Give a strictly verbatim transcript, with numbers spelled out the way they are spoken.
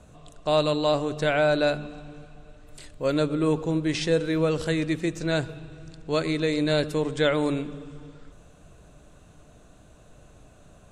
قال الله تعالى: ونبلوكم بالشر والخير فتنة وإلينا ترجعون.